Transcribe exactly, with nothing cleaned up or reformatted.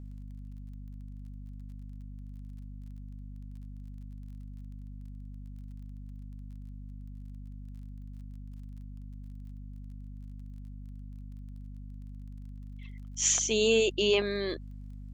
Sí, y, mm,